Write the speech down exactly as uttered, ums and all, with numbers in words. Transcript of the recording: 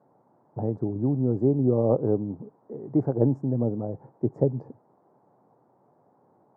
weil so Junior, Senior ähm, Differenzen, nennen wir sie mal dezent